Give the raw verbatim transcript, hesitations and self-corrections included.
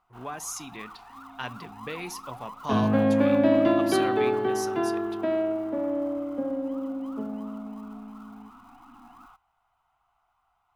was seated at the base of a palm tree observing the sunset.